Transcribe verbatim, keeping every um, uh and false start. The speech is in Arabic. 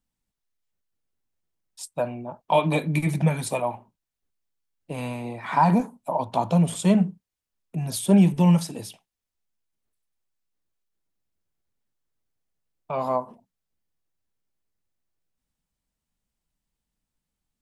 استنى، اه ج- جه في دماغي سؤال اهو. إيه حاجه لو قطعتها نصين النصين يفضلوا نفس الاسم؟ اه.